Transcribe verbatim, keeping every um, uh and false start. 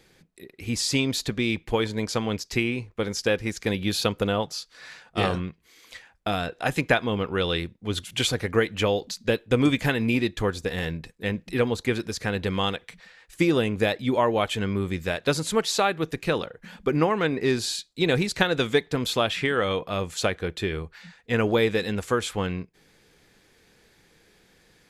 he seems to be poisoning someone's tea, but instead he's going to use something else. Yeah. Um, uh, I think that moment really was just like a great jolt that the movie kind of needed towards the end. And it almost gives it this kind of demonic feeling that you are watching a movie that doesn't so much side with the killer, but Norman is, you know, he's kind of the victim slash hero of Psycho two in a way that in the first one,